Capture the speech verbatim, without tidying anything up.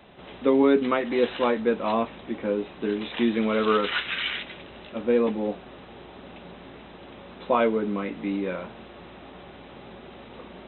The wood might be a slight bit off because they're just using whatever available plywood might be uh,